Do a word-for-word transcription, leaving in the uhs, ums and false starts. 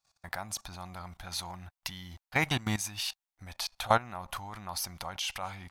einer ganz besonderen Person, die regelmäßig mit tollen Autoren aus dem deutschsprachigen